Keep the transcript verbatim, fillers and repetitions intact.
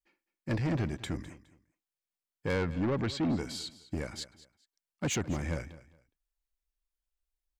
and handed it to me. "Have you ever seen this?" he asked. I shook my head.